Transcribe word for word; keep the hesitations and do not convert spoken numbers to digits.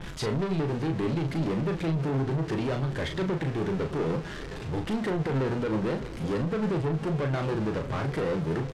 சென்னையிலிருந்து டெல்லிக்கு எந்த ட்ரெயின் போகுதுன்னு தெரியாம கஷ்டப்பட்டு இருந்தப்போ புக்கிங் கவுண்டர்ல இருந்தவங்க எந்தவித ஹெல்ப்பும் பண்ணாம இருந்ததை பார்க்க வெறும்